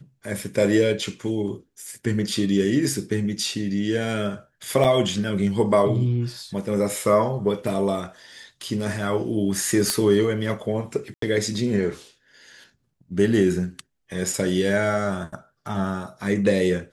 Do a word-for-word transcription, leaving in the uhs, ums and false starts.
Aí você estaria, tipo, se permitiria isso? Permitiria fraude, né? Alguém roubar o- Isso. uma transação, botar lá que na real o C sou eu, é minha conta e pegar esse dinheiro. Beleza. Essa aí é a, a, a ideia.